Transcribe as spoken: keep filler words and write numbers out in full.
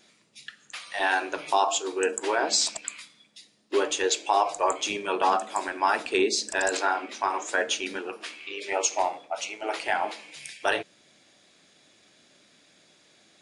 and the POP server address, which is pop dot gmail dot com in my case, as I'm trying to fetch email emails from a Gmail account. But in